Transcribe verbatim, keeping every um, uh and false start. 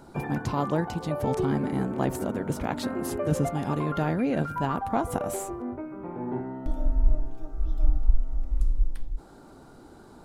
with my toddler, teaching full-time, and life's other distractions. This is my audio diary of that process.